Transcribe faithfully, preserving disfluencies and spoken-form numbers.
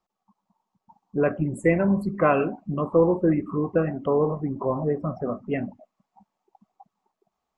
La quincena musical no solo se disfruta en todos los rincones de San Sebastián.